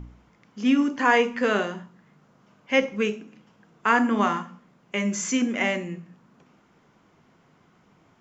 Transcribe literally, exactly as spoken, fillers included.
Liu Thai Ker, Hedwig Anuar and Sim Ann